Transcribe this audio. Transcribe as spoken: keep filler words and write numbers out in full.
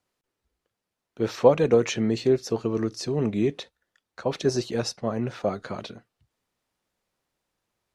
Bevor der deutsche Michel zur Revolution geht, kauft er sich erst mal eine Fahrkarte.